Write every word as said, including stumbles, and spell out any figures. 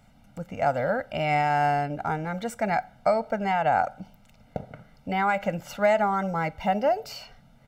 with the other, and I'm just going to open that up. Now I can thread on my pendant,